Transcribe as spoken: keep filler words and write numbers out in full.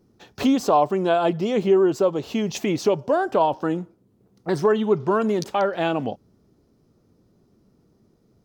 Peace offering, the idea here is of a huge feast. So a burnt offering is where you would burn the entire animal.